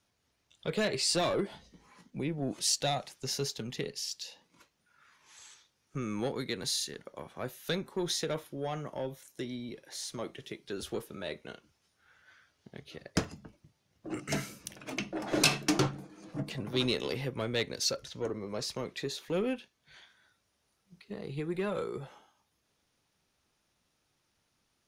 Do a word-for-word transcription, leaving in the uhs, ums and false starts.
Okay, so we will start the system test. Hmm, what we're going to set off? I think we'll set off one of the smoke detectors with a magnet. Okay. Conveniently have my magnet stuck to the bottom of my smoke test fluid. Okay, here we go.